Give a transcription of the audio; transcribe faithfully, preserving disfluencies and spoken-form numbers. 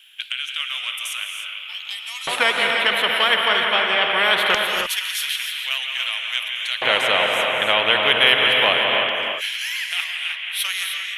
I just don't know what to say. I, I noticed that you kept some firefighters by the apparatus to... Well, you know, we have to protect ourselves. You know, they're good neighbors, but...